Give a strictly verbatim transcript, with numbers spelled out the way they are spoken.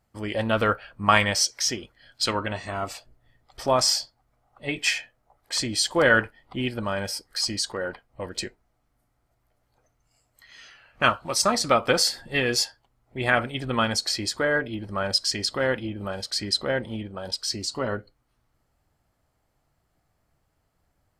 another minus c. So we're going to have plus h c squared e to the minus c squared over two. Now, what's nice about this is we have an e to the minus c squared, e to the minus c squared, e to the minus c squared, e to the minus c squared.